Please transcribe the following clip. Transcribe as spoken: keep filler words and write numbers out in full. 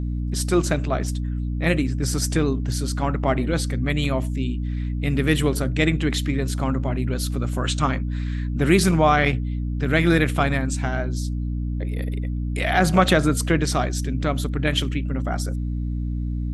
is still centralized entities. This is still, this is counterparty risk, and many of the individuals are getting to experience counterparty risk for the first time. The reason why the regulated finance has, as much as it's criticized in terms of prudential treatment of assets,